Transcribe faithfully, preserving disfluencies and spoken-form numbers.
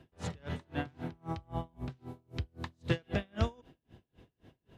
steps now, stepping over